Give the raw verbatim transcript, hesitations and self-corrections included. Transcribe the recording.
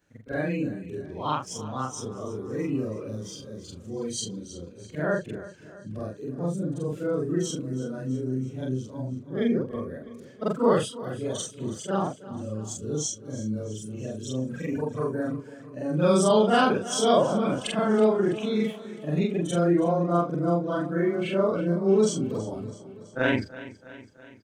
Benny, and he did lots and lots of other radio as, as a voice and as a, as a character. But it wasn't until fairly recently that I knew he had his own radio program. Of course, our guest, Keith Scott, knows this and knows that he had his own radio program and knows all about it. So I'm going to turn it over to Keith, and he can tell you all about the Mel Blanc Radio Show, and then we'll listen to one. Thanks, thanks, thanks, thanks.